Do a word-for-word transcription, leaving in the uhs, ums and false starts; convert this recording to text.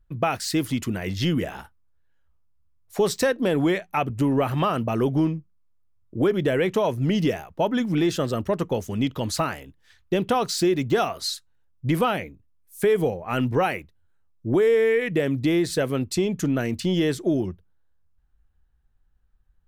back safely to Nigeria. For statement where Abdulrahman Balogun, wey be Director of Media, Public Relations and Protocol for NIDCOM sign, them talk say the girls, Divine, Favor and Bright, wey them dey seventeen to nineteen years old,